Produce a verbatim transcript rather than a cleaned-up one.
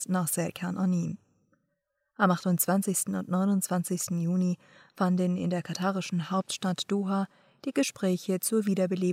Nasser Kan'ani. Am achtundzwanzigsten und neunundzwanzigsten Juni fanden in der katarischen Hauptstadt Doha die Gespräche zur Wiederbelebung